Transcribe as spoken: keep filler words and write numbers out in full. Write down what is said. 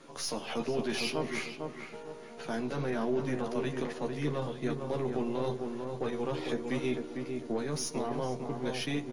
أقصى حدود الشر، فعندما يعود إلى طريق الفضيلة يقبله الله ويرحب به ويصنع معه كل شيء.